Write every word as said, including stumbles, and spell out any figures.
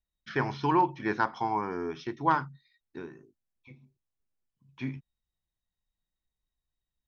fais en solo, que tu les apprends euh, chez toi. Euh, tu, tu,